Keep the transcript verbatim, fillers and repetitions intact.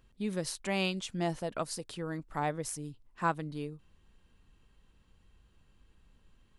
You've a strange method of securing privacy, haven't you?